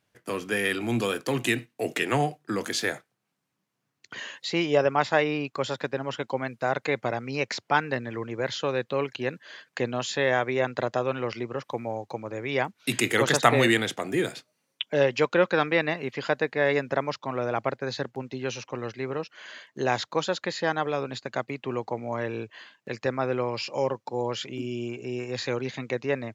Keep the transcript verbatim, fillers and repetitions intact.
del mundo de Tolkien, o que no, lo que sea. Sí, y además hay cosas que tenemos que comentar que para mí expanden el universo de Tolkien que no se habían tratado en los libros como, como debía. Y que creo que Cosas están muy que bien expandidas. eh, yo creo que también, ¿eh? Y fíjate que ahí entramos con lo de la parte de ser puntillosos con los libros. Las cosas que se han hablado en este capítulo, como el, el tema de los orcos y, y ese origen que tiene,